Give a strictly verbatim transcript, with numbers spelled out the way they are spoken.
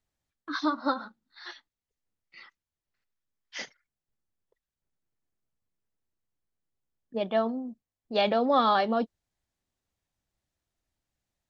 Dạ đúng, dạ đúng rồi, môi